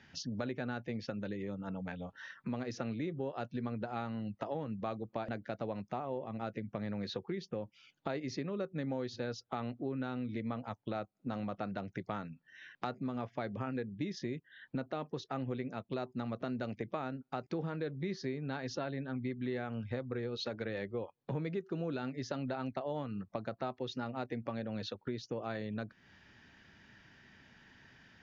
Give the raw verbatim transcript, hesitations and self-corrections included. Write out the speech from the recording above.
Balikan natin sandali yun, ano Melo. Mga isang libo at limang daang taon bago pa nagkatawang tao ang ating Panginoong Jesucristo, ay isinulat ni Moises ang unang limang aklat ng Matandang Tipan. At mga five hundred B C, natapos ang huling aklat ng Matandang Tipan, at two hundred B C, naisalin ang Bibliang Hebreo sa Griego. Humigit kumulang isang daang taon pagkatapos na ang ating Panginoong Jesucristo ay nag